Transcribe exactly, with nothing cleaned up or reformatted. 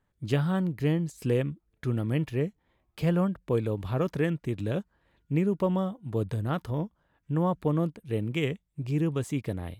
ᱡᱟᱦᱟᱱ grand slam tournament ᱨᱮ ᱠᱷᱮᱞᱚᱸᱰ ᱯᱳᱭᱞᱳ ᱵᱷᱟᱨᱚᱛ ᱨᱮᱱ ᱛᱤᱨᱞᱟᱹ ᱱᱤᱨᱩᱯᱚᱢᱟ ᱵᱳᱭᱫᱚᱱᱟᱛᱷ ᱦᱚᱸ ᱱᱚᱣᱟ ᱯᱚᱱᱚᱛ ᱨᱮᱱᱜᱮ ᱜᱤᱨᱟᱹᱵᱟᱹᱥᱤ ᱠᱟᱱᱟᱭ ᱾